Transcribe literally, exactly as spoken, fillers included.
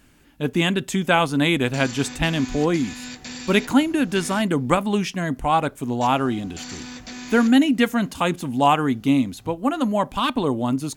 At the end of two thousand eight, it had just ten employees, but it claimed to have designed a revolutionary product for the lottery industry. There are many different types of lottery games, but one of the more popular ones is